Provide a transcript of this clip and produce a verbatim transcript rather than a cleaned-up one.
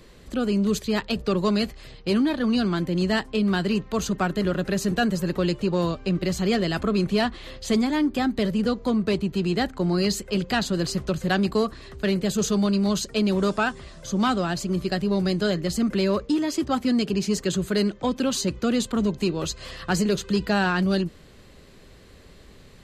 de Industria Héctor Gómez en una reunión mantenida en Madrid. Por su parte, los representantes del colectivo empresarial de la provincia señalan que han perdido competitividad, como es el caso del sector cerámico frente a sus homónimos en Europa, sumado al significativo aumento del desempleo y la situación de crisis que sufren otros sectores productivos. Así lo explica Anuel